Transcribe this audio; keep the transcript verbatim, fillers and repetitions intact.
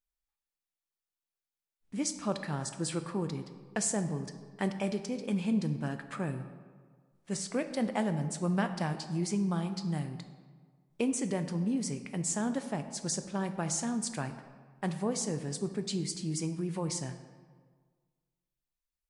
This podcast was recorded, assembled, and edited in Hindenburg Pro. The script and elements were mapped out using MindNode. Incidental music and sound effects were supplied by Soundstripe, and voiceovers were produced using Revoicer.